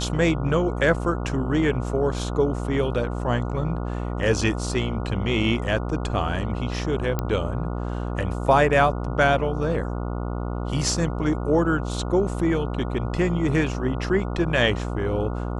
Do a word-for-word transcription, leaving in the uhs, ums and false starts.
Brooks made no effort to reinforce Schofield at Franklin, as it seemed to me at the time he should have done, and fight out the battle there. He simply ordered Schofield to continue his retreat to Nashville